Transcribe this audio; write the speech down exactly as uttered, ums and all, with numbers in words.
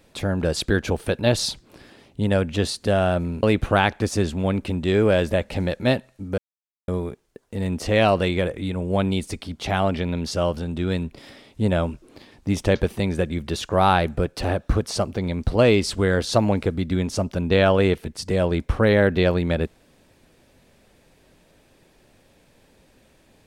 termed uh, spiritual fitness. You know, just um, really practices one can do as that commitment, but you know, it entail that you got you know one needs to keep challenging themselves and doing, you know, these type of things that you've described, but to put something in place where someone could be doing something daily, if it's daily prayer, daily meditation.